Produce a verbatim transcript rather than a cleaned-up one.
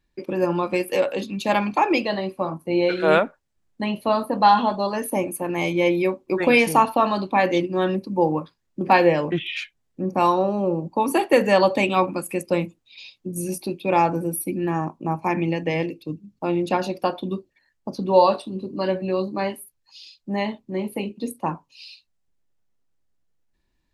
Por exemplo, uma vez eu- a gente era muito amiga na infância, e aí, Aham. na infância barra adolescência, né? E aí eu, eu Sim, conheço sim. a fama do pai dele, não é muito boa, do pai dela. Ixi. Então, com certeza ela tem algumas questões desestruturadas, assim, na, na família dela e tudo. Então a gente acha que tá tudo, tá tudo ótimo, tudo maravilhoso, mas, né, nem sempre está.